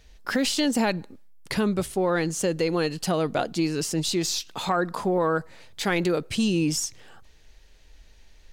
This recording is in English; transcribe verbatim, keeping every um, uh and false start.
Christians had come before and said they wanted to tell her about Jesus, and she was hardcore trying to appease.